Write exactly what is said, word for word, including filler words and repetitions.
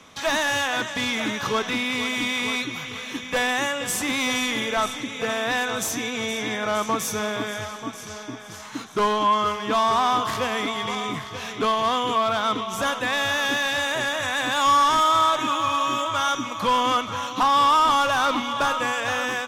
بی خودی دل سیرم دل سیرم دنیا خیلی دورم زده آرومم کن حالم بده